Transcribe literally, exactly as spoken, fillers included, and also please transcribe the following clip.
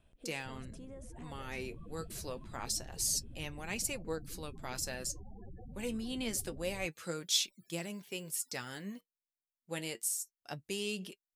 down my workflow process. And when I say workflow process, what I mean is the way I approach getting things done when it's a big